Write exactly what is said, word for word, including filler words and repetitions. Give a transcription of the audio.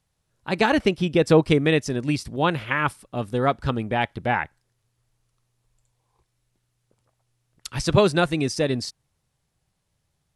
I got to think he gets okay minutes in at least one half of their upcoming back-to-back. I suppose nothing is set in